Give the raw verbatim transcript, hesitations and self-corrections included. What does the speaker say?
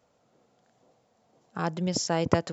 адме сайт